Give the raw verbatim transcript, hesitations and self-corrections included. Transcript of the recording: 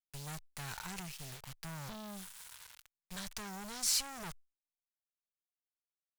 になったある日のことを、また同じような